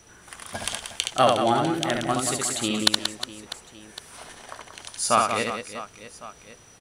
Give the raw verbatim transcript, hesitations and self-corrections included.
a one and one sixteenth socket